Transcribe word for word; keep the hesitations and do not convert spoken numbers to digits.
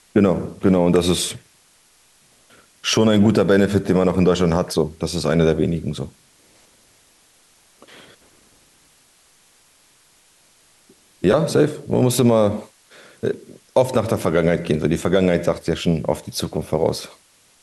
Genau, genau. Und das ist schon ein guter Benefit, den man auch in Deutschland hat. So, das ist einer der wenigen so. Ja, safe. Man muss immer äh, oft nach der Vergangenheit gehen. So, die Vergangenheit sagt ja schon oft die Zukunft voraus.